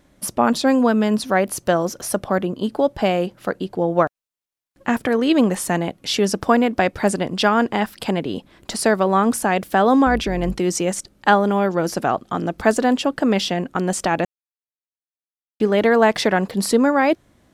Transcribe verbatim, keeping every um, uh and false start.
sponsoring women's rights bills supporting equal pay for equal work. After leaving the Senate, she was appointed by President John F. Kennedy to serve alongside fellow margarine enthusiast Eleanor Roosevelt on the Presidential Commission on the Status. She later lectured on consumer rights